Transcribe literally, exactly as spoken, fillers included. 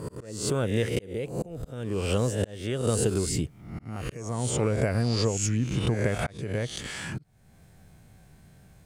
La coalition Avenir Québec comprend l'urgence d'agir dans ce dossier. Ma présence sur le terrain aujourd'hui, plutôt que d'être à Québec,